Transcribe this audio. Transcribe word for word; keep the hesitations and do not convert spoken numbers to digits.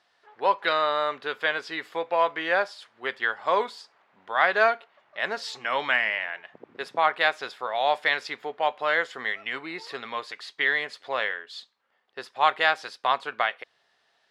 Welcome to Fantasy Football B S with your hosts, Bryduck and the Snowman. This podcast is for all fantasy football players, from your newbies to the most experienced players. This podcast is sponsored by